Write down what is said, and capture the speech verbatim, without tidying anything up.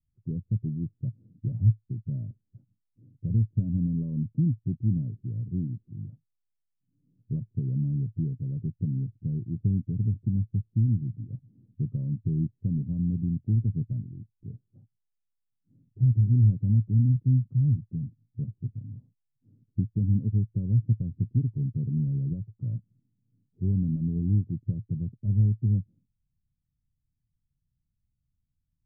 Sieltä puvussa ja hattu päässä. Kädessään hänellä on kimppupunaisia ruusuja. Lasse ja Maija tietävät, että mies käy usein tervehtimässä Sylviä, joka on töissä Muhammedin kultasepän liikkeessä. Täältä ylhäältä näkee melkein kaiken, Lasse sanoo. Sitten hän osoittaa vastapäistä kirkon tornia ja jatkaa. Huomenna nuo luukut saattavat avautua